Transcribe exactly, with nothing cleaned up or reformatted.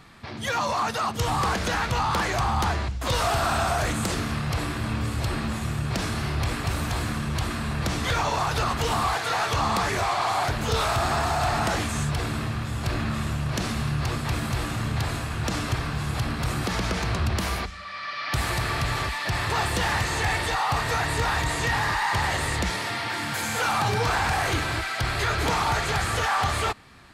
You are the blood in my heart, please! You are the blood in my heart, please! Possessions over trenches, so we can purge ourselves.